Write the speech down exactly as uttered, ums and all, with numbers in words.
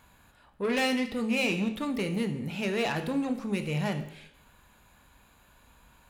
온라인을 통해 유통되는 해외 아동용품에 대한